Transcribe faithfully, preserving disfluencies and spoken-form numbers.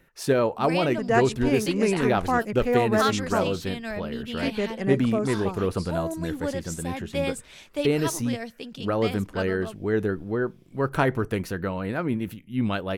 So I want to go through this, mainly obviously the fantasy relevant players, right? Maybe maybe we'll throw something else in there if I see something interesting. This. But fantasy relevant this, players, where they're where where Kuiper thinks they're going. I mean, if you, you might like